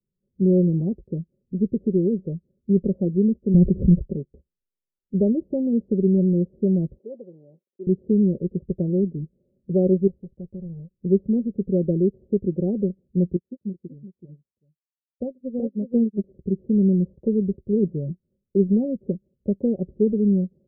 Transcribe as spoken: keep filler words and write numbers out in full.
миома матки, гипотиреоза, непроходимости маточных труб. Даны самые современные схемы обследования и лечения этих патологий, вооружившись которыми вы сможете преодолеть все преграды на пути к материнству. Также вы ознакомитесь с причинами мужского бесплодия, узнаете, какое обследование